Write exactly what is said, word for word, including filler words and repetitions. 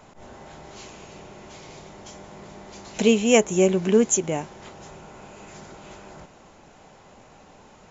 привет я люблю тебя